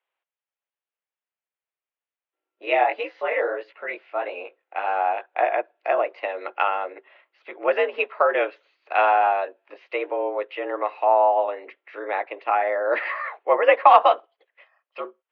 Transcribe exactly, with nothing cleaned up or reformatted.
Yeah, Heath Slater is pretty funny. Uh, I, I I liked him. Um, wasn't he part of uh the stable with Jinder Mahal and Drew McIntyre? What were they called? The